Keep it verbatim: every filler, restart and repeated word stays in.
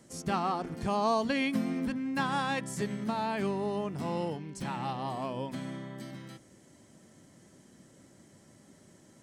Start recalling the nights in my own hometown.